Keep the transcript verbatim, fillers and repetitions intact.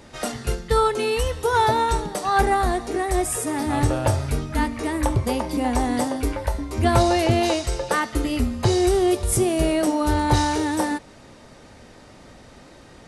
Tuniba ora krasa kakang tega gawe ati kecewa.